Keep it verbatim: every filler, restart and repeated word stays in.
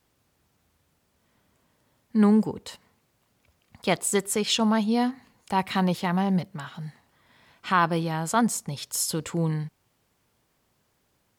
Nun gut, jetzt sitze ich schon mal hier, da kann ich ja mal mitmachen. Habe ja sonst nichts zu tun.